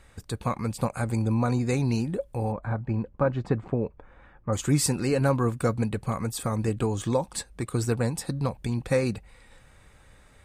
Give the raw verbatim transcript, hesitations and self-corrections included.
with departments not having the money they need or have been budgeted for. Most recently, a number of government departments found their doors locked because the rent had not been paid.